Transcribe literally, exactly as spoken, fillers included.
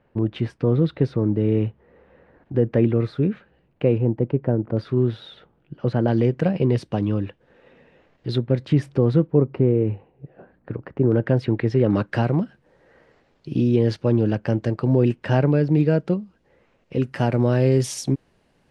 muy chistosos que son de, de Taylor Swift, que hay gente que canta sus, o sea, la letra en español. Es súper chistoso porque creo que tiene una canción que se llama Karma y en español la cantan como el karma es mi gato, el karma es